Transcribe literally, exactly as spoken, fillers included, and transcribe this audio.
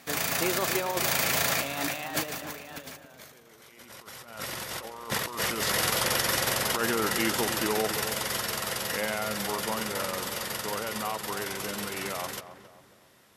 diesel fuel and added, and we added eighty percent or purchase regular diesel fuel, and we're going to go ahead and operate it in the uh,